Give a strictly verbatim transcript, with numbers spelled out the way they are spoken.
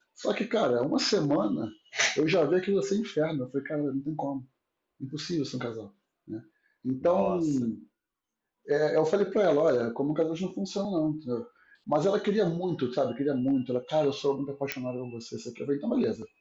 Só que, cara, uma semana eu já vi aquilo ser inferno. Eu falei, cara, não tem como. Impossível ser um casal. Né? Então, é, eu falei pra ela, olha, como casal não funciona não, entendeu? Mas ela queria muito, sabe? Queria muito. Ela, cara, eu sou muito apaixonada por você. Você quer ver? Então, beleza.